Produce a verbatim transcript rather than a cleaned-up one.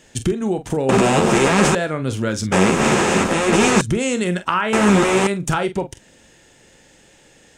He's been to a Pro Bowl. He has that on his resume. He's been an Iron Man type of